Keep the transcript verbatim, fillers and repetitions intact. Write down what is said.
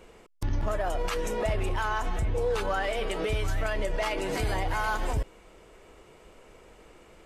Hold up, baby, ah, ooh, I hit the bitch from the back and she like, ah.